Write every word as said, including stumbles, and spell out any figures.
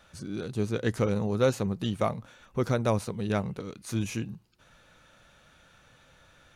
就是哎、欸，可能我在什么地方会看到什么样的资讯。